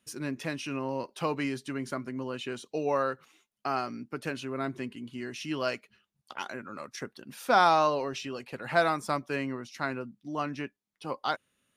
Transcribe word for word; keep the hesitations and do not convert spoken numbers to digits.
an intentional, Toby is doing something malicious, or um, potentially what I'm thinking here, she like, I don't know, tripped and fell, or she like hit her head on something, or was trying to lunge it. To, I,